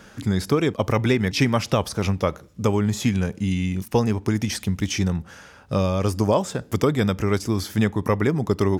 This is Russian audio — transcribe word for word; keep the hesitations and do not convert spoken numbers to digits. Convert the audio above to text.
История о проблеме, чей масштаб, скажем так, довольно сильно и вполне по политическим причинам раздувался. В итоге она превратилась в некую проблему, которую